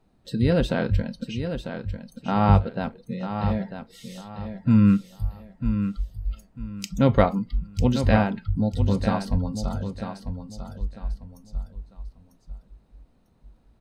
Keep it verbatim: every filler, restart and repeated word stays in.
To the other side of the transmission. To the other side of the transmission. Ah, but that was me. Ah, but that was me. Hmm. Hmm. No problem. We'll just no add multiple exhaust on one side. Exhaust on one side.